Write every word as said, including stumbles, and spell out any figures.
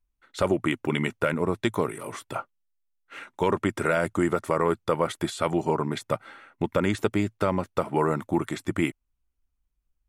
Savupiippu nimittäin odotti korjausta. Korpit rääkyivät varoittavasti savuhormista, mutta niistä piittaamatta Warren kurkisti piippu.